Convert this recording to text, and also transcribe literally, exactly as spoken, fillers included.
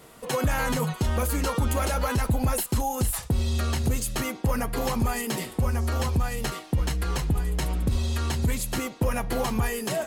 Bonano, bafino kutwala bana kuma schools. Rich people on a poor mind, on a poor mind. Rich people on a poor mind.